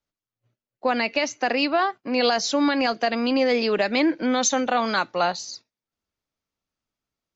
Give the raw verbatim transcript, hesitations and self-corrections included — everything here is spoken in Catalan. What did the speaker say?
Quan aquest arriba, ni la suma ni el termini de lliurament no són raonables.